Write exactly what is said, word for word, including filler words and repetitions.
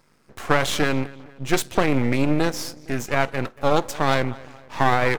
oppression, just plain meanness is at an all-time high